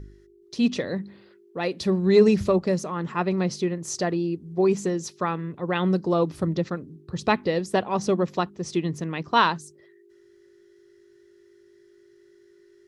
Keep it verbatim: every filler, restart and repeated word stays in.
teacher, right, to really focus on having my students study voices from around the globe from different perspectives that also reflect the students in my class.